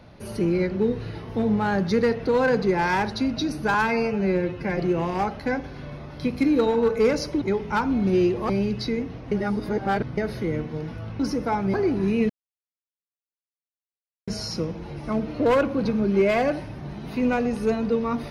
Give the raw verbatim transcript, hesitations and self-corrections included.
Cego, uma diretora de arte e designer carioca que criou exclu... Eu amei, gente, ele foi para a Febo. Exclusivamente, olha isso, é um corpo de mulher finalizando uma